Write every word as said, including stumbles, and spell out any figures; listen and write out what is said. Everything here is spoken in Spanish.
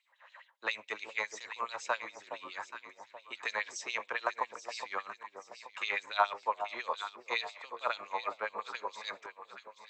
la inteligencia con la sabiduría y tener siempre la convicción que es dada por Dios. Esto para no volvernos egocéntricos.